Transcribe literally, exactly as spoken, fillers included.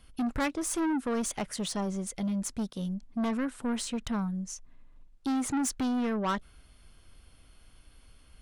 In practicing voice exercises and in speaking, never force your tones. Ease must be your watch.